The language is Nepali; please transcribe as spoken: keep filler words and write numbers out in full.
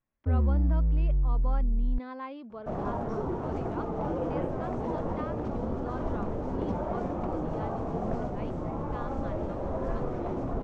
प्रबन्धकले अब निनालाई बर्खास्त गरेर त्यसका सट्टा त्यो दल र उनी अरूको रियालिटी सोलाई काममा लगाउँछन्।